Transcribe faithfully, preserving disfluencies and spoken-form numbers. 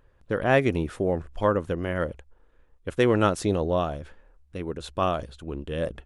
Their agony formed part of their merit. If they were not seen alive, they were despised when dead.